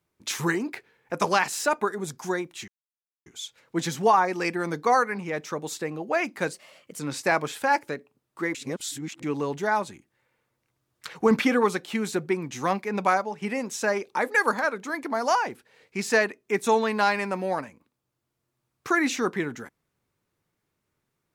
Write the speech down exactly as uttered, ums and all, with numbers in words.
drink? At the Last Supper, it was grape juice, which is why later in the garden he had trouble staying awake, because it's an established fact that grape juice makes you a little drowsy. When Peter was accused of being drunk in the Bible, he didn't say, "I've never had a drink in my life." He said, "It's only nine in the morning." Pretty sure Peter drank.